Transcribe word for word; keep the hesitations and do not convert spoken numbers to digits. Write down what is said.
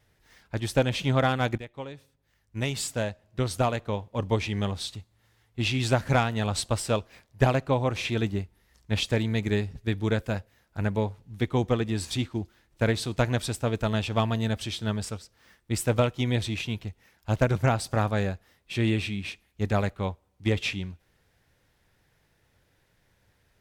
Ať už jste dnešního rána kdekoliv, nejste dost daleko od Boží milosti. Ježíš zachránil a spasil daleko horší lidi, než kterými kdy vy budete, anebo vykoupil lidi z hříchu, které jsou tak nepředstavitelné, že vám ani nepřišli na mysl. Vy jste velkými hříšníky, ale ta dobrá zpráva je, že Ježíš je daleko větším